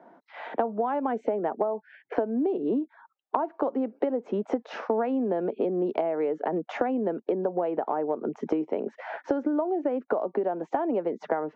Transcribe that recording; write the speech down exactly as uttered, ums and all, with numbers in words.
Now, why am I saying that? Well, for me, I've got the ability to train them in the areas and train them in the way that I want them to do things. So as long as they've got a good understanding of Instagram and